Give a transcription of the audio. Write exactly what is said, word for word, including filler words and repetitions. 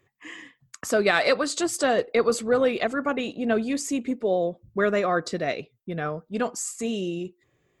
So yeah, it was just a, it was really everybody, you know, you see people where they are today, you know, you don't see